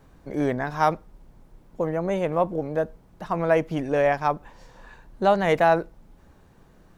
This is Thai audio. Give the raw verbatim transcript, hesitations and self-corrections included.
อื่นนะครับผมยังไม่เห็นว่าผมจะทำอะไรผิดเลยครับแล้วไหนจะ